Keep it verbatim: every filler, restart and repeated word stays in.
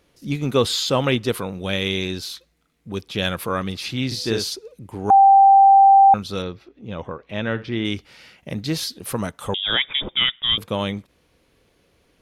You can go so many different ways with Jennifer. I mean, she's just great in terms of, you know, her energy and just from a career going